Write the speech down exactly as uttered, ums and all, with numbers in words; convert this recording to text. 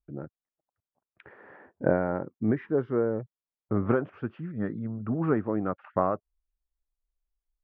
Myślę, że wręcz przeciwnie, im dłużej wojna trwa,